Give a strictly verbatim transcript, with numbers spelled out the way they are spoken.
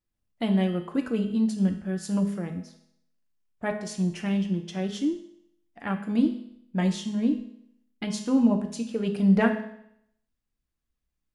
and they were quickly intimate personal friends, practicing transmutation, alchemy, masonry, and still more particularly conduct